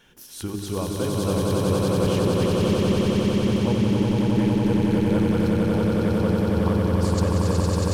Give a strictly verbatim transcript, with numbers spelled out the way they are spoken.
Zur, zur Webseite